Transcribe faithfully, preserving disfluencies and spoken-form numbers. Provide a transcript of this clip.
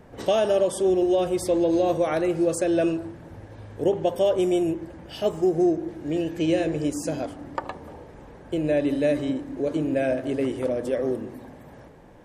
قال رسول الله صلى الله عليه وسلم رب قائم حظه من قيامه السهر إنا لله وإنا إليه راجعون